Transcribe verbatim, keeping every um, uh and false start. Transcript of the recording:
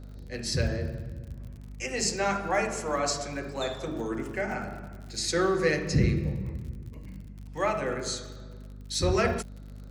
and said, "It is not right for us to neglect the word of God, to serve at table. Brothers, select